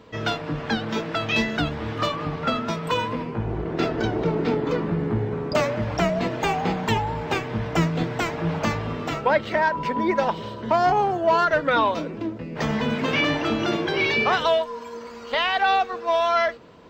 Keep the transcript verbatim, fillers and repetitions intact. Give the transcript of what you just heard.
My cat can eat a whole watermelon. Uh-oh. Cat overboard.